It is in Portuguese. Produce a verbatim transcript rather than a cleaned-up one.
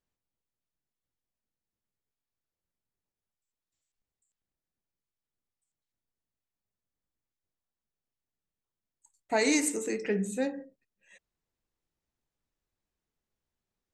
Thaís, você quer dizer?